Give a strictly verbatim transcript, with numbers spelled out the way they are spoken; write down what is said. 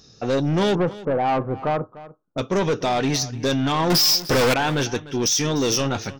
de no vesperà els acords aprovatoris de nous programes d'actuació en la zona afectada.